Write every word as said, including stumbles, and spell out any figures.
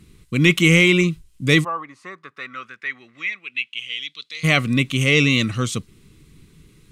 with Nikki Haley, they've already said that they know that they will win with Nikki Haley, but they have Nikki Haley and her support